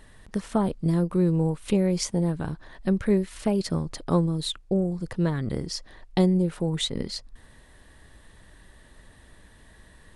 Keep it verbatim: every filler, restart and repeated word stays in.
The fight now grew more furious than ever and proved fatal to almost all the commanders and their forces.